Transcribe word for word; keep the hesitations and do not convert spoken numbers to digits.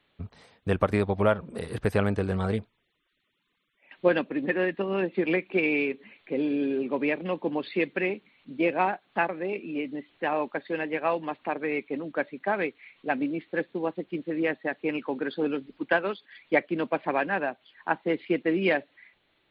del Partido Popular, especialmente el del Madrid? Bueno, primero de todo decirle que, que el Gobierno, como siempre, llega tarde y en esta ocasión ha llegado más tarde que nunca, si cabe. La ministra estuvo hace quince días aquí en el Congreso de los Diputados y aquí no pasaba nada. Hace siete días